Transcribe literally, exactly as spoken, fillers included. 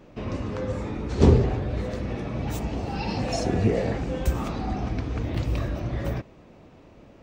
Let's see here.